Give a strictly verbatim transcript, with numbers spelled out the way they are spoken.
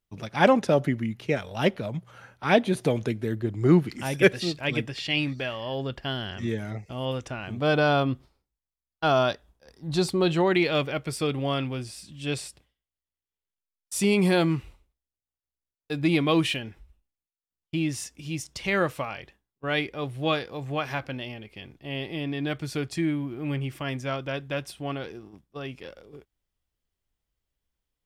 Like, I don't tell people you can't like them. I just don't think they're good movies. I get the sh- I like, get the shame bell all the time. Yeah, all the time. But um, uh, just majority of episode one was just seeing him, the emotion. He's he's terrified, right, of what of what happened to Anakin, and, and in episode two, when he finds out that that's one of like. Uh,